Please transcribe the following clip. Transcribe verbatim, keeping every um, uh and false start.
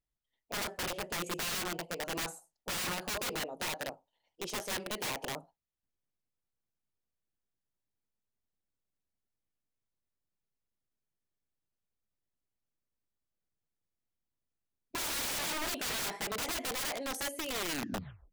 en los colegios que visitaban, mientras que los demás jugaban al hockey, bueno, teatro. Y yo siempre teatro. No, es muy coraje, me parece tener, no sé si